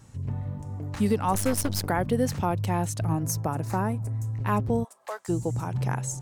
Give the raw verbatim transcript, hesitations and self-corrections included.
You can also subscribe to this podcast on Spotify, Apple, or Google Podcasts.